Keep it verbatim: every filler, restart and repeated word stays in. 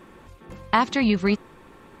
After you've reached